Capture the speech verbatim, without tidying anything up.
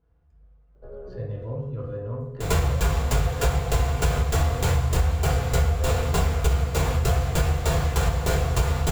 Se negó y ordenó que